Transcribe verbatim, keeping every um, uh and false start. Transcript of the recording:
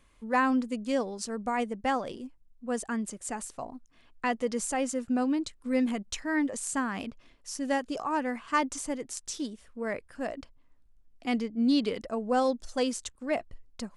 round the gills or by the belly, was unsuccessful. At the decisive moment, Grim had turned aside so that the otter had to set its teeth where it could, and it needed a well-placed grip to